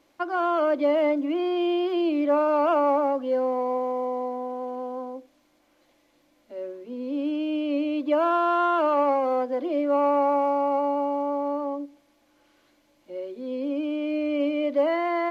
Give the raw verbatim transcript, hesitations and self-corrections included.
거젠 주력요 위저드리와 이대